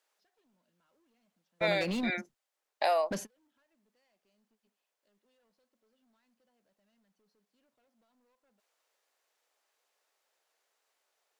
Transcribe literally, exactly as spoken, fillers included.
مجانين. اه بس ده المحرك بتاعك، يعني انت بتقولي لو وصلت بوزيشن معين كده هيبقى تمام، انت وصلتي له خلاص بقى امر واقع.